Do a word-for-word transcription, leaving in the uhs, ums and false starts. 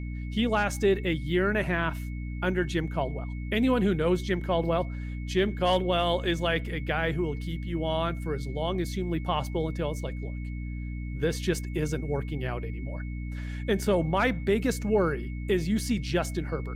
He lasted a year and a half under Jim Caldwell. Anyone who knows Jim Caldwell, Jim Caldwell is like a guy who will keep you on for as long as humanly possible until it's like, look, this just isn't working out anymore. And so my biggest worry is you see Justin Herbert.